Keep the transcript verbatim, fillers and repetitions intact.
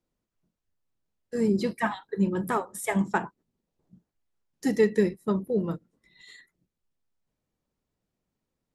对，就刚好跟你们道相反。对对对，分部门。